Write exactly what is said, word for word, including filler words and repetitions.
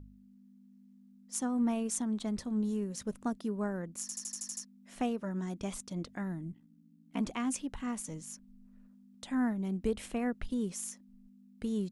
So may some gentle muse with lucky words favor my destined urn, and as he passes, turn and bid fair peace be